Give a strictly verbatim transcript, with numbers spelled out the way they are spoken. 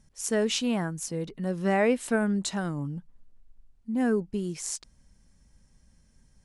So she answered in a very firm tone, "No, beast."